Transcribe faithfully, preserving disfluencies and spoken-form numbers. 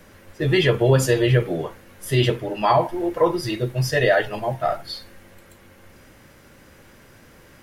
Cerveja boa é cerveja boa, seja por malto ou produzida com cereais não maltados.